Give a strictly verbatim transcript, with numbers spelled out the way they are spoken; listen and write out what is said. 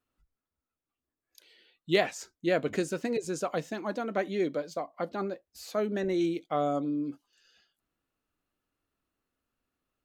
Yes, yeah, because the thing is, is that I think I don't know about you, but it's like I've done so many. Um,